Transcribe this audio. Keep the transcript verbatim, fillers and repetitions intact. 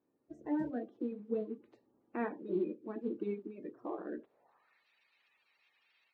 And like he winked at me when he gave me the card.